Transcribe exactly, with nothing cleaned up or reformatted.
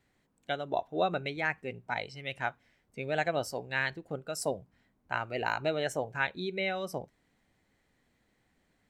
ก็ต้องบอกเพราะว่ามันไม่ยากเกินไปใช่ไหมครับถึงเวลากำหนดส่งงานทุกคนก็ส่งตามเวลาไม่ว่าจะส่งทางอีเมลส่ง